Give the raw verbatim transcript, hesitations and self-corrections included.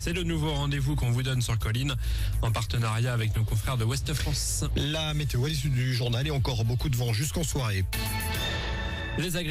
C'est le nouveau rendez-vous qu'on vous donne sur Colline en partenariat avec nos confrères de Ouest France. La météo à l'issue du journal et encore beaucoup de vent jusqu'en soirée. Les